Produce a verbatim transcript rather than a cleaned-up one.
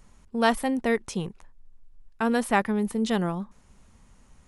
Lesson thirteenth. On the Sacraments in General.